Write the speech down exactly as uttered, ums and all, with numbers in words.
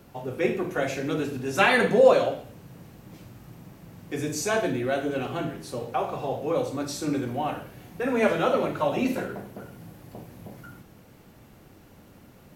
the vapor pressure, in other words, the desire to boil is at seventy rather than one hundred. So alcohol boils much sooner than water. Then we have another one called ether.